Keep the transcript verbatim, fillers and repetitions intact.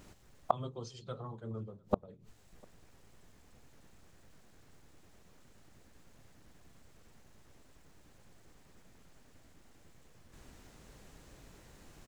हाँ मैं कोशिश कर रहा हूँ कि मैं बता पाई।